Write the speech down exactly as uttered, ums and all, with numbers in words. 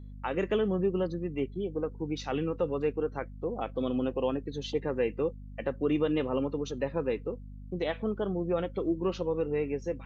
আগের কালের মুভিগুলো যদি দেখি, এগুলো খুবই শালীনতা বজায় করে থাকতো, আর তোমার মনে করো অনেক কিছু শেখা যাইতো, একটা পরিবার নিয়ে ভালো মতো বসে দেখা যাইতো। কিন্তু এখনকার মুভি অনেকটা উগ্র স্বভাবের হয়ে গেছে।